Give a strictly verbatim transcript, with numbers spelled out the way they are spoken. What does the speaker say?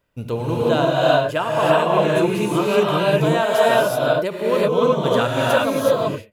गुंतवणूकदार ज्या पावलांनी जोखीम तयार असतात ते पळोवन मजाकीत जाता.